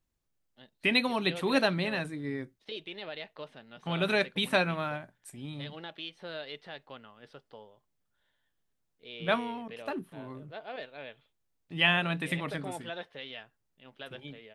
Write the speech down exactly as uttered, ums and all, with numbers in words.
Eh, Tiene como Yo, yo lechuga creo, también, yo, así que. sí, tiene varias cosas, no es Como el otro es solamente como una pizza pizza. nomás. Sí. Es una pizza hecha a cono, eso es todo. Eh, Veamos, ¿qué Pero, tal, a, po? a- a ver, a ver. Ya, Veamos, noventa y porque cinco por esto es ciento como un sí. plato estrella. Es un plato Sí. estrella.